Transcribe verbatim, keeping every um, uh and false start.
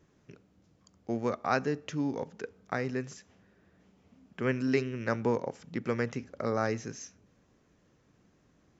over other two of the island's dwindling number of diplomatic allies